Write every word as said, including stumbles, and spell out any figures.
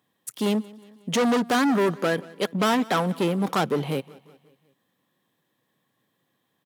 Scheme جو Multan road پر Iqbal town کے مقابل ہے۔